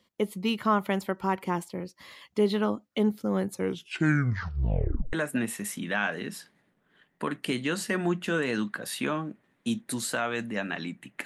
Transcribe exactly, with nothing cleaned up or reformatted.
It's the conference for podcasters, digital influencers. Las necesidades, porque yo sé mucho de educación y tú sabes de analítica.